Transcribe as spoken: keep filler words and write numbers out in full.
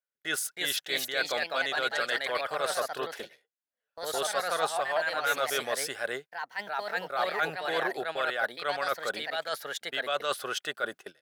British East India କମ୍ପାନୀର ଜଣେ କଠୋର ଶତ୍ରୁ ଥିଲେ ଓ ସତରଶହ ଅଣାନବେ ମସିହାରେ ଟ୍ରାଭାଙ୍କୋର ଉପରେ ଆକ୍ରମଣ କରି ବିବାଦ ସୃଷ୍ଟି କରିଥିଲେ।